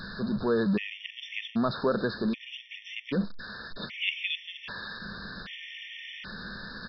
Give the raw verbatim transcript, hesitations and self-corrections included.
este tipo de, de más fuertes que el